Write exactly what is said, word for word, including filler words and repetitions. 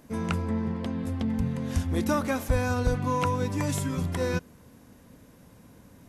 Mais tant qu'à faire le beau et Dieu sur terre.